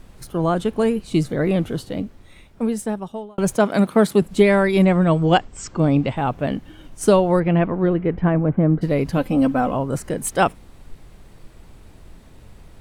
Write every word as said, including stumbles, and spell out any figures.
Astrologically, she's very interesting. And we just have a whole lot of stuff. And, of course, with J R, you never know what's going to happen. So we're going to have a really good time with him today talking about all this good stuff.